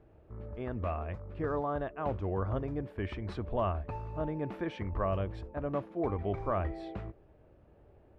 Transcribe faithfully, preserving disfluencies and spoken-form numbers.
And by Carolina Outdoor Hunting and Fishing Supply, hunting and fishing products at an affordable price.